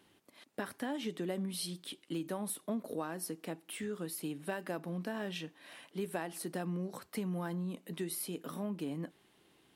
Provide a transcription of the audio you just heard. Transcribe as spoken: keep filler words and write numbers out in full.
Partage de la musique, les danses hongroises capturent ses vagabondages, les valses d'amour témoignent de ses rengaines.